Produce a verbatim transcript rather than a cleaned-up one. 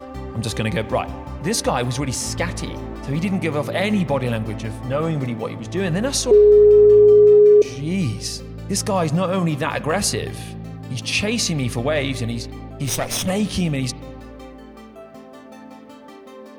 I'm just going to go, right, this guy was really scatty, so he didn't give off any body language of knowing really what he was doing. Then I saw, jeez, this guy's not only that aggressive, he's chasing me for waves, and he's he's like snaking him, and he's